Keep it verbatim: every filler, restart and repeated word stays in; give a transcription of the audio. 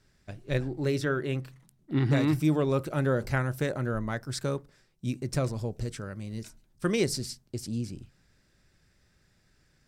a laser ink. Mm-hmm. Uh, if you were to look under a counterfeit, under a microscope, you, it tells the whole picture. I mean, it's for me, it's just it's easy.